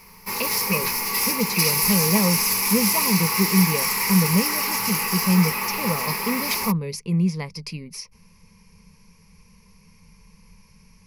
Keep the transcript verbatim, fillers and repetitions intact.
Exports, hitherto unparalleled, resounded through India, and the name of Latif became the terror of English commerce in these latitudes.